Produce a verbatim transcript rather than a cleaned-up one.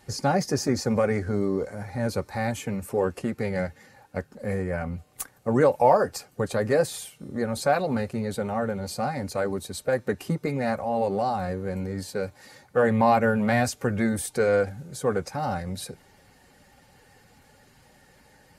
It's nice to see somebody who has a passion for keeping a, a, a, um, a real art, which I guess, you know, saddle making is an art and a science, I would suspect, but keeping that all alive in these uh, very modern, mass-produced uh, sort of times.